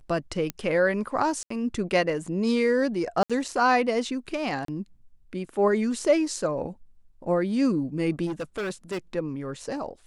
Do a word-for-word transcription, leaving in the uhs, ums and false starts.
but take care in crossing to get as near the other side as you can before you say so, or you may be the first victim yourself.